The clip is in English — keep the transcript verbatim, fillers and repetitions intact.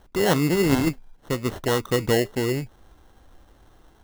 Yeah, me, said the Scarecrow dolefully.